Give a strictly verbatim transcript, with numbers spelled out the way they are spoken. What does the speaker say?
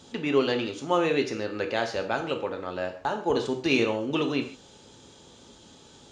பீரோல நீங்க சும்மாவே வச்சுன்னு இருந்த கேஷை பேங்க்ல போட்டனால பேங்கோட சொத்து ஏறும், உங்களுக்கும்